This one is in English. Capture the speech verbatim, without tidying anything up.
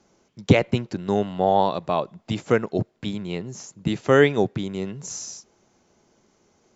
getting to know more about different opinions, differing opinions